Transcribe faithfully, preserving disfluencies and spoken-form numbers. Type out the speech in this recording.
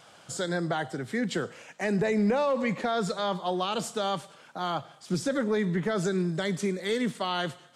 send him back to the future. And they know because of a lot of stuff, uh, specifically because in nineteen eighty-five,